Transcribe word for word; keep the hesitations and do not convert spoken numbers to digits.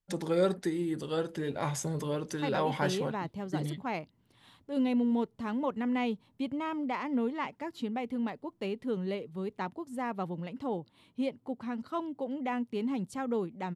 انت اتغيرت ايه؟ اتغيرت للأحسن، اتغيرت khai báo y للأوحش، tế ولا và theo dõi sức الدنيا؟ khỏe. Từ ngày một tháng một năm nay, Việt Nam đã nối lại các chuyến bay thương mại quốc tế thường lệ với tám quốc gia và vùng lãnh thổ. Hiện Cục Hàng không cũng đang tiến hành trao đổi đàm